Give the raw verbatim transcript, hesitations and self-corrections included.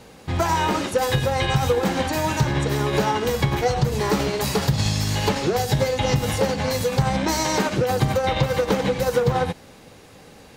Valentine's Day, all the women doing uptown on him every night. Let's get it, they said he's a nightmare. Press the weather because it was